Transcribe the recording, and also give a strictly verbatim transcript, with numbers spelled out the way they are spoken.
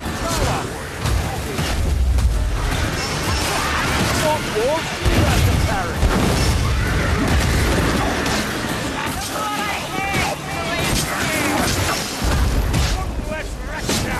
What was that to parry?